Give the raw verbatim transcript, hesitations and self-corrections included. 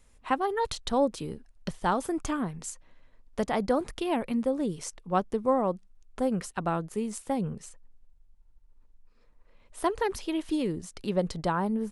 Have I not told you a thousand times that I don't care in the least what the world thinks about these things? Sometimes he refused even to dine with